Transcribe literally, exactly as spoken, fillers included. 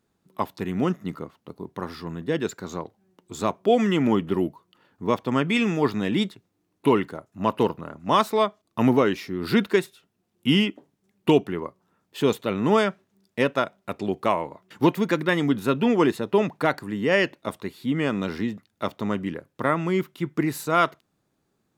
авторемонтников, такой прожженный дядя, сказал: запомни, мой друг, в автомобиль можно лить только моторное масло, омывающую жидкость и топливо. Все остальное – это от лукавого. Вот вы когда-нибудь задумывались о том, как влияет автохимия на жизнь автомобиля? Промывки, присадки.